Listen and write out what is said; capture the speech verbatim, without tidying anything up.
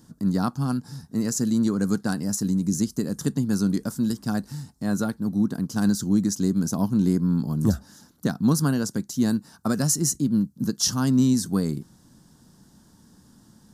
in Japan in erster Linie oder wird da in erster Linie gesichtet. Er tritt nicht mehr so in die Öffentlichkeit. Er sagt, nur gut, ein kleines, ruhiges Leben ist auch ein Leben und ja, ja muss man respektieren. Aber das ist eben the Chinese way.